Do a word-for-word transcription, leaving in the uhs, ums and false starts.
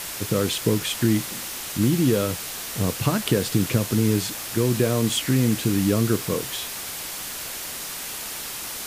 with our Spoke Street Media uh, podcasting company is go downstream to the younger folks.